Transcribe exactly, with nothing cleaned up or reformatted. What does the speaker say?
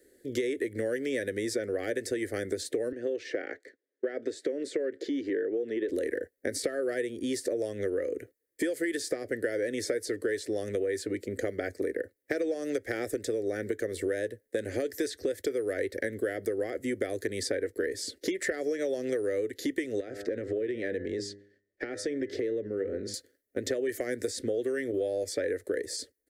gate, ignoring the enemies, and ride until you find the Stormhill Shack. Grab the Stone Sword key here, we'll need it later, and start riding east along the road. Feel free to stop and grab any sites of grace along the way so we can come back later. Head along the path until the land becomes red, then hug this cliff to the right and grab the Rotview Balcony site of grace. Keep traveling along the road, keeping left and avoiding enemies, passing the Caelem ruins, until we find the Smoldering Wall site of grace.